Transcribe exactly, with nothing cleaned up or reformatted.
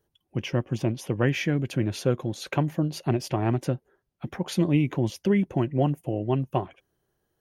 which represents the ratio between a circle's circumference and its diameter, approximately equals three point one four one five.